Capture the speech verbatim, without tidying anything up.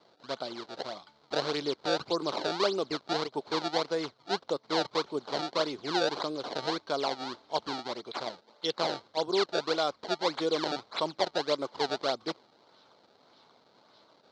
बताइएको छ। प्रहरीले तोडफोडमा संलग्न व्यक्तिहरूको खोजी गर्दै उक्त तोडफोडको जानकारी हुनेहरूसँग सहयोगका लागि अपिल गरेको छ। यता अवरोधका बेला ट्रिपल जेरोमा सम्पर्क गर्न खोजेका